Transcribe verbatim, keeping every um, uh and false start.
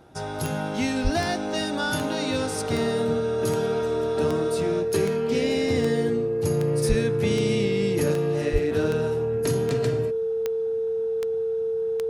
You let them under your skin. Don't you begin to be a hater.